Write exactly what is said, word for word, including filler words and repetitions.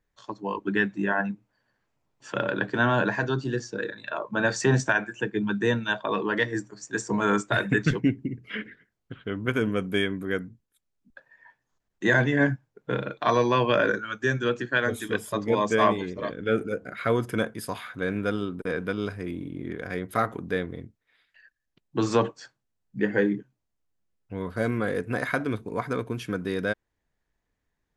خطوة بجد يعني. ف لكن انا لحد دلوقتي لسه يعني، ما نفسيا استعدت، لكن ماديا خلاص بجهز نفسي، لسه ما استعدتش. يخرب بيت الماديين بجد. يعني ها، آه، على الله بقى، لان ماديا دلوقتي فعلا دي بس بقت بس خطوة بجد صعبة يعني، بصراحة. لا- لا، حاول تنقي صح، لان ده ال- ده, ده اللي هي... هينفعك قدام يعني. بالظبط، دي حقيقة. هو فاهم، تنقي حد ما تكون واحده ما تكونش ماديه ده.